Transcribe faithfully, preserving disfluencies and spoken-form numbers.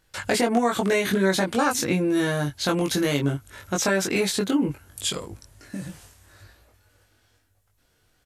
Als jij morgen om negen uur zijn plaats in uh, zou moeten nemen, wat zou je als eerste doen? Zo.